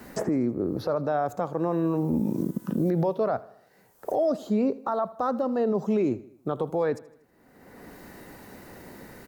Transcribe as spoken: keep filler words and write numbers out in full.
Στη σαράντα επτά χρονών, μην πω τώρα. Όχι, αλλά πάντα με ενοχλεί, να το πω έτσι.